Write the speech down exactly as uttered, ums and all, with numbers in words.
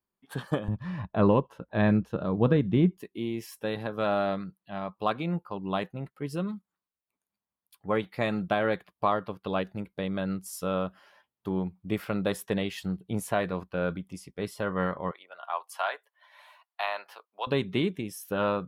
a lot. And uh, what they did is they have a, a plugin called Lightning Prism, where you can direct part of the Lightning payments uh, to different destinations inside of the B T C Pay server or even outside. And what they did is uh,